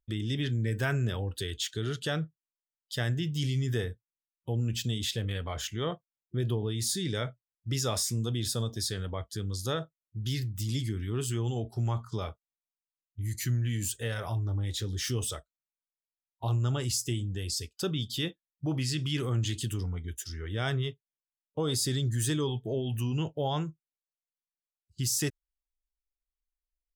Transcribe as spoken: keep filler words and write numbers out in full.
belli bir nedenle ortaya çıkarırken kendi dilini de onun içine işlemeye başlıyor ve dolayısıyla biz aslında bir sanat eserine baktığımızda bir dili görüyoruz ve onu okumakla yükümlüyüz eğer anlamaya çalışıyorsak. Anlama isteğindeysek tabii ki bu bizi bir önceki duruma götürüyor. Yani o eserin güzel olup olduğunu o an hisset